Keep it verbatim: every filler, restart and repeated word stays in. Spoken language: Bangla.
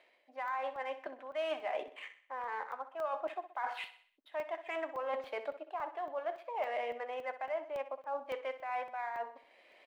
যাই, মানে একটু দূরেই যাই। আহ আমাকে অবশ্য পাঁচ ছয়টা ফ্রেন্ড বলেছে, তোকে কি আর কেউ বলেছে এ, মানে এই ব্যাপারে যে কোথাও যেতে চাই বা